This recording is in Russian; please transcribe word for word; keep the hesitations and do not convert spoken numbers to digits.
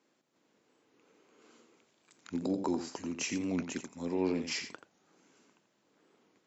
гугл включи мультик мороженщик